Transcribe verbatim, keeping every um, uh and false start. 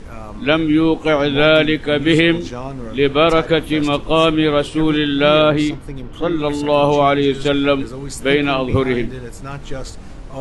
لم يوقع ذلك بهم لبركة مقام رسول الله صلى الله عليه وسلم بين أظهرهم.